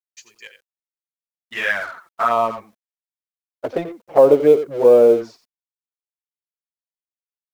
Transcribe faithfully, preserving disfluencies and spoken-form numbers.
actually did? Yeah. Um, I think part of it was